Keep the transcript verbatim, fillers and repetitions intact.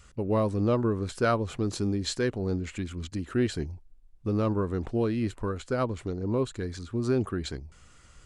But while the number of establishments in these staple industries was decreasing, the number of employees per establishment in most cases was increasing.